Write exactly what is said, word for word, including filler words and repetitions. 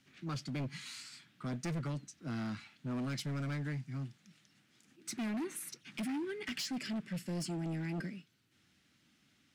must have been quite difficult. Uh, no one likes me when I'm angry. You know. To be honest, everyone actually kind of prefers you when you're angry.